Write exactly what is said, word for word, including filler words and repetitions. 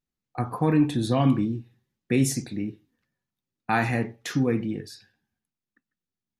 according to Zombie, basically, I had two ideas.